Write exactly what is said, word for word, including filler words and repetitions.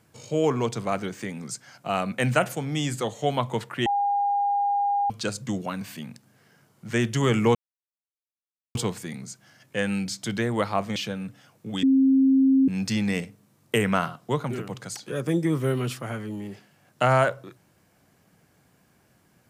whole lot of other things. Um, and that for me is the hallmark of creativity. Not just do one thing. They do a lot of things. And today we're having a with Ndine Emma. Welcome yeah. to the podcast. Yeah, thank you very much for having me. Uh,